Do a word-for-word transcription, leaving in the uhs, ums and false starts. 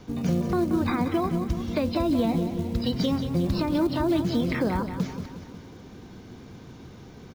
放入坛中，再加盐、鸡精、香油调味即可。